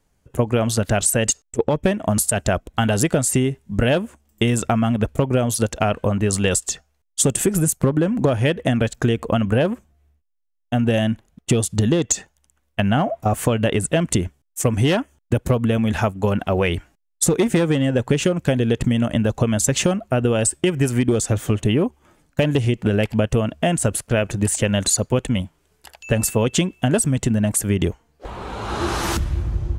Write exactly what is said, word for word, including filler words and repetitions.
programs that are set to open on startup. And as you can see, Brave is among the programs that are on this list. So to fix this problem, go ahead and right click on Brave and then choose delete. And now our folder is empty. From here, the problem will have gone away. So if you have any other question, kindly let me know in the comment section. Otherwise, if this video was helpful to you, kindly hit the like button and subscribe to this channel to support me. Thanks for watching, and let's meet in the next video.